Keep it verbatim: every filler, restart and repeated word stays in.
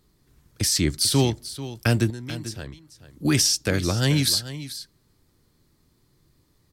is saved soul, and in the meantime waste their lives.